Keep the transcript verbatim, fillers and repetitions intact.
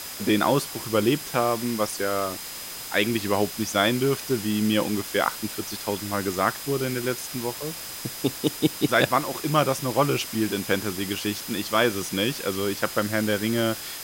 den Ausbruch überlebt haben, was ja eigentlich überhaupt nicht sein dürfte, wie mir ungefähr achtundvierzigtausend Mal gesagt wurde in der letzten Woche. Seit wann auch immer das eine Rolle spielt in Fantasy-Geschichten, ich weiß es nicht. Also ich habe beim Herrn der Ringe